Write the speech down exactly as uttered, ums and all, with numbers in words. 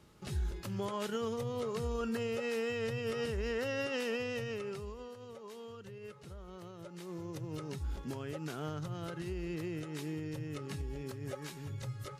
মরণে ওরে প্রাণ ময়না রে